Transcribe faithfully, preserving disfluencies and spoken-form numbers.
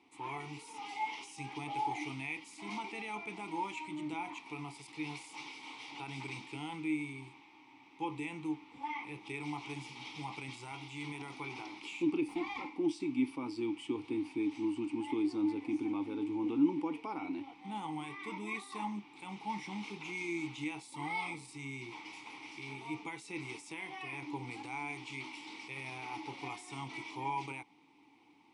forms, cinquenta colchonetes e material pedagógico e didático para nossas crianças estarem brincando e podendo é, ter uma, um aprendizado de melhor qualidade. Um prefeito, para conseguir fazer o que o senhor tem feito nos últimos dois anos aqui em Primavera de Rondônia, não pode parar, né? Não, é, tudo isso é um, é um conjunto de, de ações e, e, e parcerias, certo? É a comunidade, é a população que cobra,